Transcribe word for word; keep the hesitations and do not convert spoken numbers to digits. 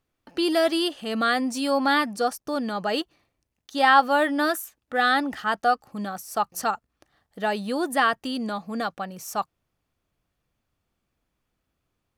Capillary haemangioma जस्तो नभई cavernous प्राणघातक हुन सक्छ र यो जाती नहुन पनि सक्छ।